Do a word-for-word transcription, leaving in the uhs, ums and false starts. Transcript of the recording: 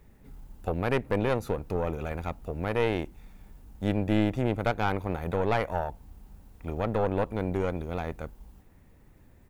ผมไม่ได้เป็นเรื่องส่วนตัวหรืออะไรนะครับผมไม่ได้ยินดีที่มีพนักงานคนไหนโดนไล่ออกหรือว่าโดนลดเงินเดือนหรืออะไรแต่